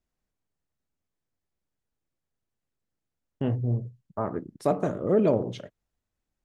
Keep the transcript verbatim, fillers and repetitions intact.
Hı hı. Abi zaten öyle olacak.